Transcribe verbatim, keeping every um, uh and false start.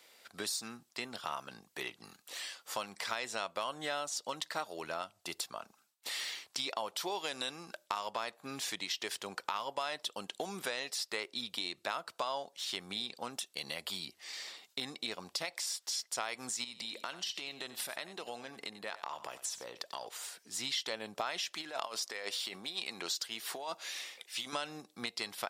müssen den Rahmen bilden. Von Kajsa Börnjas und Carola Dittmann. Die Autorinnen arbeiten für die Stiftung Arbeit und Umwelt der I G Bergbau, Chemie und Energie. In ihrem Text zeigen sie die anstehenden Veränderungen in der Arbeitswelt auf. Sie stellen Beispiele aus der Chemieindustrie vor, wie man mit den Veränderungen